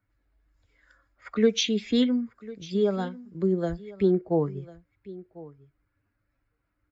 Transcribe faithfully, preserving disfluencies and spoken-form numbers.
Включи фильм «Дело было в Пенькове».